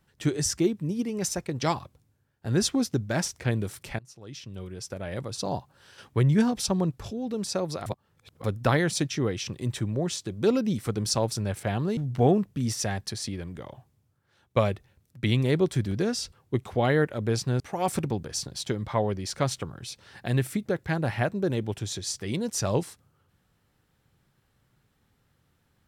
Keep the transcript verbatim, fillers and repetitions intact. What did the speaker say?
to escape needing a second job. And this was the best kind of cancellation notice that I ever saw. When you help someone pull themselves out of a dire situation into more stability for themselves and their family, you won't be sad to see them go. But being able to do this required a business, profitable business, to empower these customers. And if Feedback Panda hadn't been able to sustain itself,